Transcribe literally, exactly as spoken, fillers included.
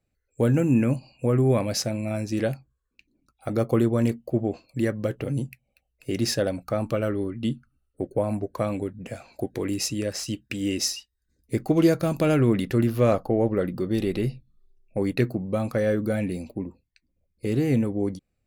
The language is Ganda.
Wano nno waliwo amasaŋŋanzira agakolebwa n'ekkubo lya Button erisala mu Kampala Road okwambuka ng'odda ku poliisi ya C P S. Ekkubo lya Kampala Road tolivaako wabula ligoberere oyite ku bbanka ya Uganda enkulu. Era eno bw'ogi